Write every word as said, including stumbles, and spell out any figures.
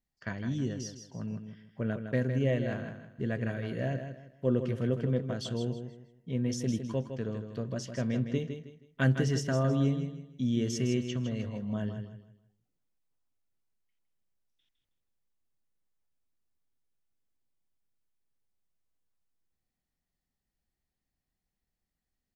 caídas, con, con la pérdida de la, de la gravedad, por lo que fue lo que me pasó en ese helicóptero, doctor. Básicamente, antes estaba bien y ese hecho me dejó mal.